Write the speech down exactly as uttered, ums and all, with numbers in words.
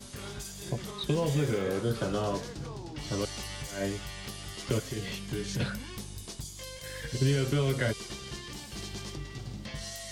哦、说到这个，我就想到想到来个性分享，你有这种感觉？